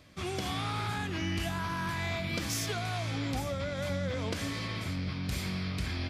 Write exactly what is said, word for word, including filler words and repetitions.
One life's a world.